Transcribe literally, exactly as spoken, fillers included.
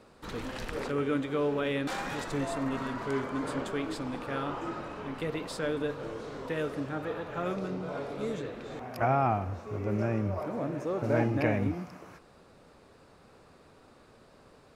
So we're going to go away and just do some little improvements and tweaks on the car and get it so that Dale can have it at home and use it. Ah, the name. Oh, I thought the name, name game.